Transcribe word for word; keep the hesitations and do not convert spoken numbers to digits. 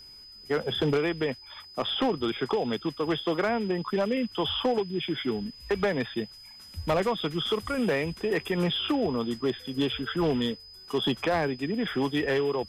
Sembrerebbe assurdo, dice come tutto questo grande inquinamento, solo dieci fiumi. Ebbene sì, ma la cosa più sorprendente è che nessuno di questi dieci fiumi così carichi di rifiuti è europeo.